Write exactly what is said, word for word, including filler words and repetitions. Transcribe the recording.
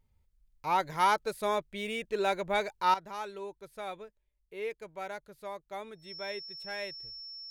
आघातसँ पीड़ित लगभग आधा लोकसभ एक बरखसँ कम जीबैत छथि।